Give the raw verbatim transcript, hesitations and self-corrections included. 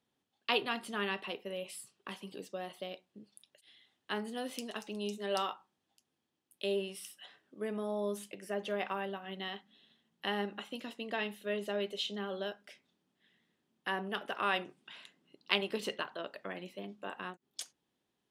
eight ninety-nine I paid for this. I think it was worth it. And another thing that I've been using a lot is Rimmel's Exaggerate eyeliner. Um, I think I've been going for a Zoe Deschanel look. Um, not that I'm any good at that look or anything, but um,